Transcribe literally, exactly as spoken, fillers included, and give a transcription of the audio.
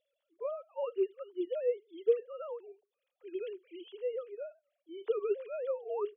모든 문제자의 입에 돌아오니 그들은 귀신의 영이라 잊어버릴까요? 온